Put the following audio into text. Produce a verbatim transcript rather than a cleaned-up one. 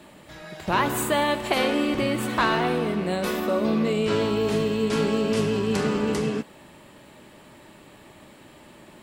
The price I paid is high enough for me.